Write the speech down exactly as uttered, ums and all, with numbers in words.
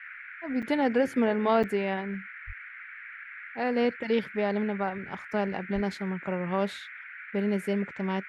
بيدينا درس من الماضي يعني. آه، اللي هي التاريخ بيعلمنا بقى من الأخطاء اللي قبلنا عشان ما نكررهاش. بيورينا ازاي المجتمعات